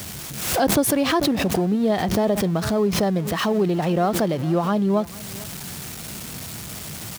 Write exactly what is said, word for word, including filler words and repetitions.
التصريحات الحكومية أثارت المخاوف من تحول العراق الذي يعاني وقت